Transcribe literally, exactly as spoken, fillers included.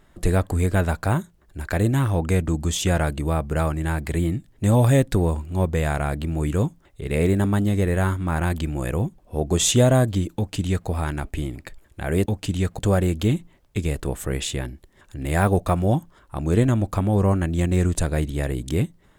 Gakuhĩ gathaka na karĩ na honge ndungu cia rangi wa brown na green nĩhohetwo ng'ombe ya rangi mũirũ ĩrĩa ĩrĩ na manyegerera ma rangi mwerũ, hongo cia rangi ũkirie kũhana pink na rĩu ũkirie kũtwa rĩngĩ igetwo Fresian. Nĩ ya gũkamwo amu ĩrĩ na mũkamo ũronania nĩ ĩrutaga iria rĩingĩ